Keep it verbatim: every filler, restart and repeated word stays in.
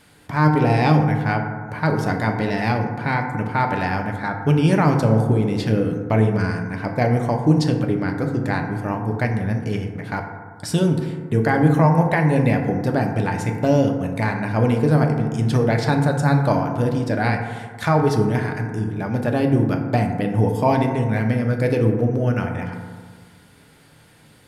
ภาพไปแล้วนะครับภาคอุตสาหกรรมไปแล้วภาคคุณภาพไปแล้วนะครับวันนี้เราจะมาคุยในเชิงปริมาณนะครับการวิเคราะห์หุ้นเชิงปริมาณก็คือการวิเคราะห์งบการเงินนั่นเองนะครับซึ่งเดี๋ยวการวิเคราะห์งบการเงินเนี่ยผมจะแบ่งเป็นหลายเซกเตอร์เหมือนกันนะครับวันนี้ก็จะมาเป็น introduction สั้นๆก่อนเพื่อที่จะได้เข้าไปสู่เนื้อหาอันอื่นแล้วมันจะได้ดูแบบแบ่งเป็นหัวข้อนิดนึงนะไม่งั้นมันก็จะดูมั่วๆหน่อยนะครับ